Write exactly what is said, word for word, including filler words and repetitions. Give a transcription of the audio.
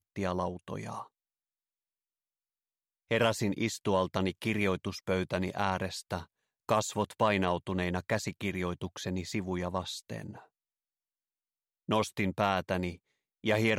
lattialautojaa. Heräsin istualtani kirjoituspöytäni äärestä, kasvot painautuneina käsikirjoitukseni sivuja vasten. Nostin päätäni ja hieroin